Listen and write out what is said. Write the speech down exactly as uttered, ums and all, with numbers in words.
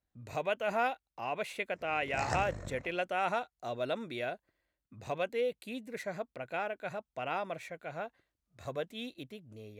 भवतः आवश्यकतायाः जटिलताः अवलम्ब्य, भवते कीदृशः प्रकारकः परामर्शकः भवती इति ज्ञेयम्।